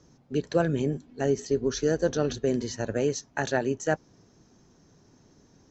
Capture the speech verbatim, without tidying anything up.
Virtualment, la distribució de tots els béns i serveis es realitza per